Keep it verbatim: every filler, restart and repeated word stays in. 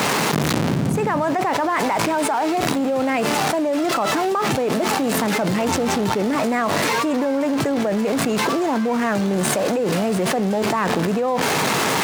Xin cảm ơn tất cả các bạn đã theo dõi hết video này. Và nếu như có thắc mắc về bất kỳ sản phẩm hay chương trình khuyến mại nào thì đường link tư vấn miễn phí cũng như là mua hàng mình sẽ để ngay dưới phần mô tả của video.